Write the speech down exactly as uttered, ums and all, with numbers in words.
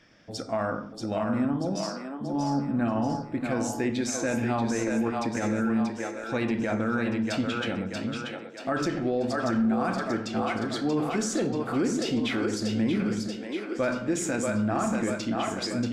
are alarm animals? No, because they just said how they work together and play together and teach each other. Arctic wolves are not good teachers. Well, if this said good teachers, maybe. But this says not good teachers.